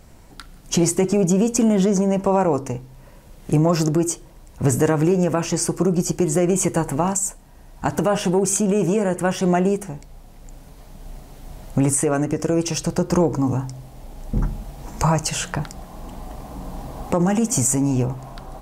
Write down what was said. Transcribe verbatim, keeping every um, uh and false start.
через такие удивительные жизненные повороты. И, может быть, выздоровление вашей супруги теперь зависит от вас, от вашего усилия веры, от вашей молитвы. В лице Ивана Петровича что-то дрогнуло. «Батюшка, помолитесь за нее».